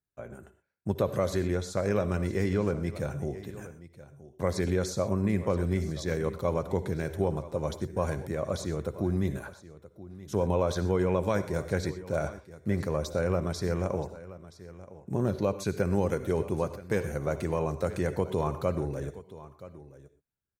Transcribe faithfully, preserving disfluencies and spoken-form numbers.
Mutta Brasiliassa elämäni ei ole mikään uutinen. Brasiliassa on niin paljon ihmisiä, jotka ovat kokeneet huomattavasti pahempia asioita kuin minä. Suomalaisen voi olla vaikea käsittää, minkälaista elämä siellä on. Monet lapset ja nuoret joutuvat perheväkivallan takia kotoaan kadulle.